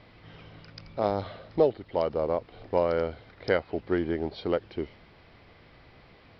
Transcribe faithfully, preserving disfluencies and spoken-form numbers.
Uh, multiply that up by uh, careful breeding and selective